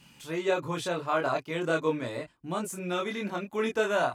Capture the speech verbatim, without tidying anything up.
ಶ್ರೇಯಾ ಘೋಷಾಲ್ ಹಾಡಾ ಕೇಳ್ದಾಗೊಮ್ಮೆ ಮನ್ಸ್ ನವಿಲಿನ್ ಹಂಗ್ ಕುಣೀತದ.